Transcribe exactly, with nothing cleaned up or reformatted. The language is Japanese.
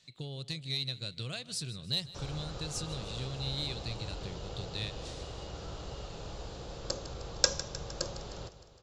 こう天気がいい中ドライブするのね、車運転するの非常にいいお天気だということで、